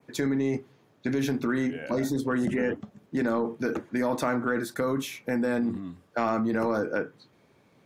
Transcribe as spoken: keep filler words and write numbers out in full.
too many Division three yeah, places where you get, you know, the the all time greatest coach, and then, mm-hmm. um, you know, a, a